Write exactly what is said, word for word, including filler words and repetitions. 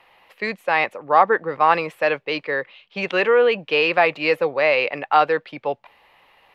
food science, Robert Gravani said of Baker, he literally gave ideas away and other people